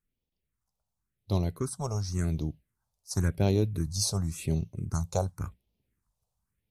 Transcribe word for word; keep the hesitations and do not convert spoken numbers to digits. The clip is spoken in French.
Dans la cosmologie hindoue, c'est la période de dissolution d'un kalpa.